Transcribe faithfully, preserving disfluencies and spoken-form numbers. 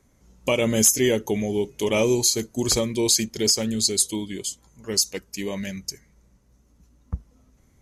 Para maestría como doctorado se cursan dos y tres años de estudios, respectivamente.